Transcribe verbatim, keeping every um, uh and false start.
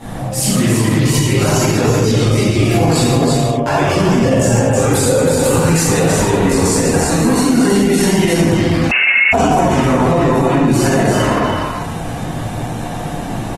Si vous publicité passé leur utilité et fonction avec l'ordinateur, votre expert sur les enseignes, c'est possible de réduire sa vie. Avant qu'il y ait encore des problèmes de salaire.